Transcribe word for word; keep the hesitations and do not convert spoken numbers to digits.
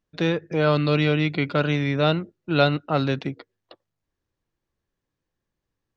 ea ondoriorik ekarri didan lan aldetik.